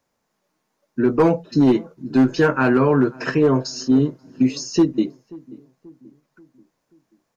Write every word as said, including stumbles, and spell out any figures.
Le banquier devient alors le créancier du cédé.